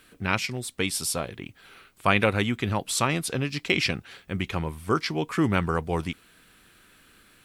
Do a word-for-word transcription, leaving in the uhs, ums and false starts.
National Space Society. Find out how you can help science and education and become a virtual crew member aboard the